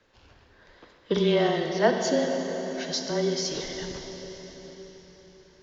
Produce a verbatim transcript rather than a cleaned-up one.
Реализация шестая серия.